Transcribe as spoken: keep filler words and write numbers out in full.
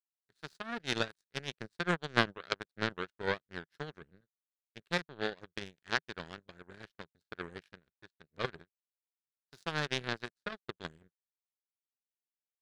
The society lets any considerable number of its members grow up mere children, incapable of being acted on by rational consideration of distant motives. Society has itself to blame